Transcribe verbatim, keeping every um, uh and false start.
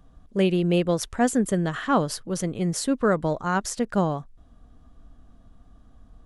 Lady Mabel's presence in the house was an insuperable obstacle.